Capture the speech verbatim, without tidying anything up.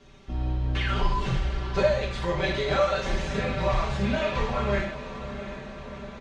Thanks for making us St. Cloud's number one ranked